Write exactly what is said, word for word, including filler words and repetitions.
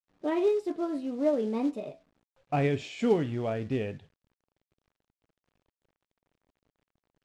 But I didn't suppose you really meant it. I assure you I did.